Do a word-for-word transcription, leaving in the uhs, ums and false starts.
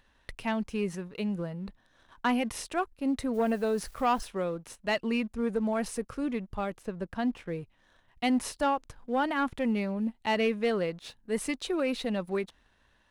counties of England, I had struck into one of those crossroads that lead through the more secluded parts of the country, and stopped one afternoon at a village the situation of which